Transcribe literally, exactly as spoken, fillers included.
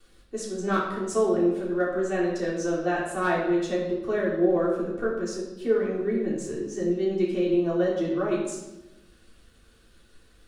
This was not consoling for the representatives of that side which had declared war for the purpose of curing grievances and vindicating alleged rights.